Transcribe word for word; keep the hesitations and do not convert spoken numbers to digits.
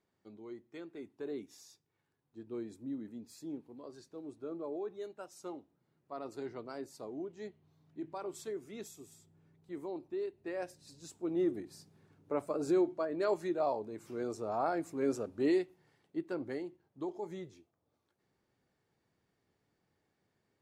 oitenta e três de dois mil e vinte e cinco, nós estamos dando a orientação para as regionais de saúde e para os serviços que vão ter testes disponíveis para fazer o painel viral da influenza A, influenza B e também do Covid.